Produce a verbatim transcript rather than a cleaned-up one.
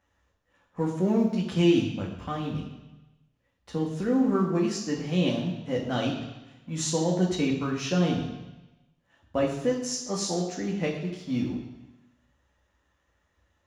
Her form decayed by pining, till through her wasted hand at night you saw the taper shining, by fits a sultry hectic hue.